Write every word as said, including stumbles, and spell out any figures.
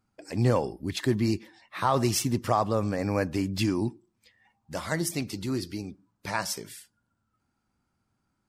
know, which could be how they see the problem and what they do. The hardest thing to do is being passive.